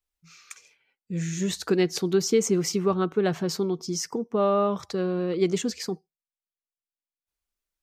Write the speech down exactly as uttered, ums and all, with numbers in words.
Juste connaître son dossier, c'est aussi voir un peu la façon dont il se comporte, heu, il y a des choses qui sont